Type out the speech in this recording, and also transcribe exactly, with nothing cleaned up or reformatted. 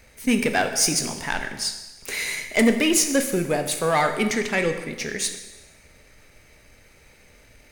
Think about seasonal patterns. And the base of the food webs for our intertidal creatures